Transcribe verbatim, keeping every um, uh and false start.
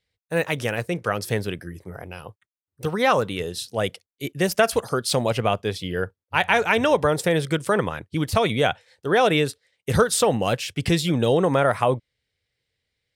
and again, I think Browns fans would agree with me right now. The reality is, like, it, this that's what hurts so much about this year. I, I I know a Browns fan is a good friend of mine. He would tell you, yeah. The reality is, it hurts so much because you know no matter how